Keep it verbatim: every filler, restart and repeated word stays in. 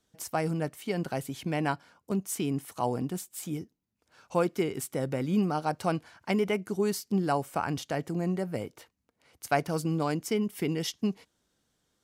zweihundertvierunddreißig Männer und zehn Frauen das Ziel. Heute ist der Berlin-Marathon eine der größten Laufveranstaltungen der Welt. zweitausendneunzehn finishten